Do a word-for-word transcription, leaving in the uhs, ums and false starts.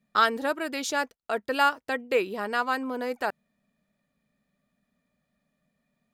आंध्र प्रदेशांत अटला तड्डे ह्या नांवान मनयतात.